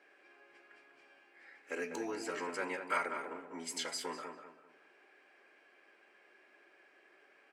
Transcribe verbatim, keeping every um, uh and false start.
Reguły zarządzania armią mistrza Suna.